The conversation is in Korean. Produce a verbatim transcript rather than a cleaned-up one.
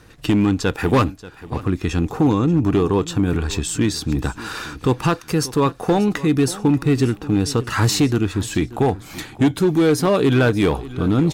긴 문자 백 원, 어플리케이션 콩은 무료로 참여를 하실 수 있습니다. 또 팟캐스트와 콩 케이비에스 홈페이지를 통해서 다시 들으실 수 있고 유튜브에서 일라디오 또는